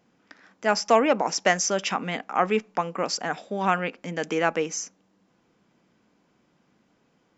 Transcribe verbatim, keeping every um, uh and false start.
there are story about Spencer Chapman Ariff Bongso and Ho Rih Hwa in the database